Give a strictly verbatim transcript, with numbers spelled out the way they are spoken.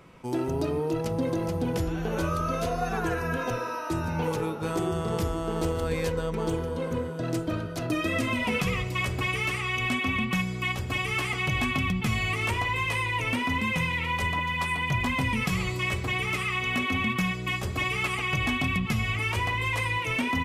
முருகாய நம.